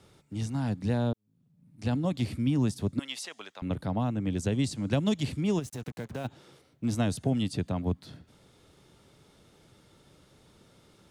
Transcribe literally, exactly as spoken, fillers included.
не знаю, для, для многих милость, вот, ну не все были там наркоманами или зависимыми, для многих милость — это когда, не знаю, вспомните там вот